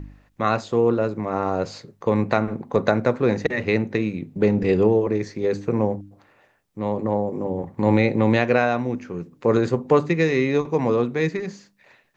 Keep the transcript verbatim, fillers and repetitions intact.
más olas, más con tan, con tanta afluencia de gente y vendedores y esto no, no, no, no, no me, no me agrada mucho. Por eso Posti que he ido como dos veces